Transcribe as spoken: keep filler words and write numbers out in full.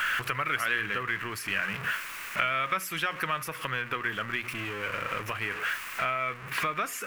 متمرس عليه الدوري الروسي يعني. آه بس وجاب كمان صفقة من الدوري الأمريكي آه ظهير. آه فبس